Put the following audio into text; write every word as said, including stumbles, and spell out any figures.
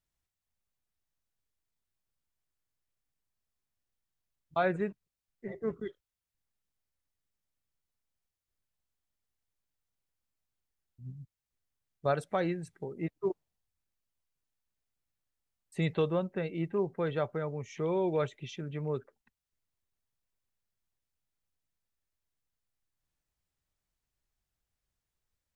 Mas e, e tu, vários países, pô. E tu, sim, todo ano tem. E tu foi, já foi em algum show? Gosta de que estilo de música?